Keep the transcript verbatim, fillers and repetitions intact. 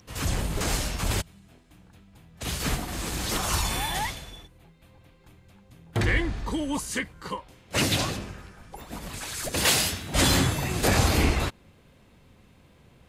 電光石火。